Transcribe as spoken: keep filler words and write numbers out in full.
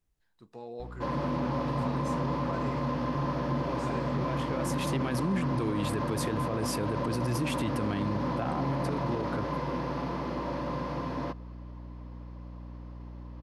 Do Paul Walker que faleceu, eu parei. Eu acho que eu assisti mais uns dois depois que ele faleceu. Depois eu desisti também. Tá muito louca.